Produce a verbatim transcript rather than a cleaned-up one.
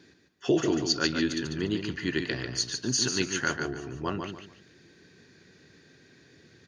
Portals are used in many computer games to instantly travel from one